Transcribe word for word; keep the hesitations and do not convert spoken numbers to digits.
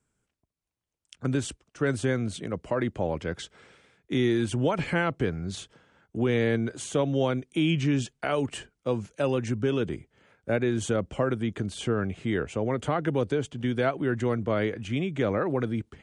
and this transcends, you know, party politics, is what happens when someone ages out of eligibility. That is uh, part of the concern here. So I want to talk about this. To do that, we are joined by Jeannie Geller, one of the